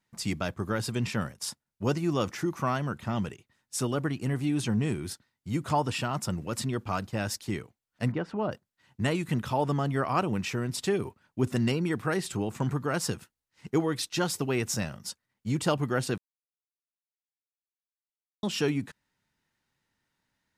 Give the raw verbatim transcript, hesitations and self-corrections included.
To you by Progressive Insurance. Whether you love true crime or comedy, celebrity interviews or news, you call the shots on what's in your podcast queue. And guess what? Now you can call them on your auto insurance too with the Name Your Price tool from Progressive. It works just the way it sounds. You tell Progressive, I'll show you.